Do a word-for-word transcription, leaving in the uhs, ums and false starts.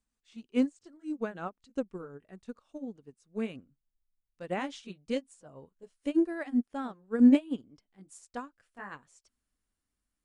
She instantly went up to the bird and took hold of its wing. But as she did so, the finger and thumb remained and stuck fast.